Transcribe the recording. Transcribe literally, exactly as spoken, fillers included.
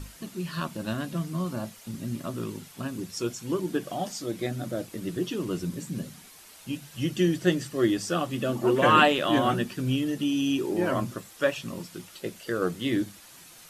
I think we have that, and I don't know that in any other language. So it's a little bit also, again, about individualism, isn't it? You you do things for yourself. You don't rely okay. on yeah. a community or yeah. on professionals to take care of you.